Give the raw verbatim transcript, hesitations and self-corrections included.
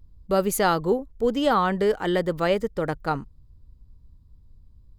பவிசாகு புதிய ஆண்டு அல்லது வயது தொடக்கம்.